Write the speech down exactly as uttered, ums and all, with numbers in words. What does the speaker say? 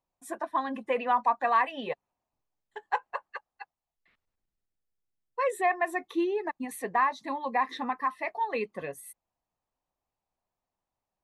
Você tá falando que teria uma papelaria? Pois é, mas aqui na minha cidade tem um lugar que chama Café com Letras.